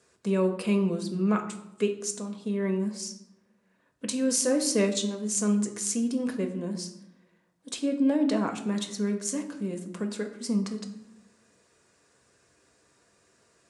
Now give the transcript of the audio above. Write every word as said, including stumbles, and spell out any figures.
The old king was much vexed on hearing this, but he was so certain of his son's exceeding cleverness that he had no doubt matters were exactly as the prince represented.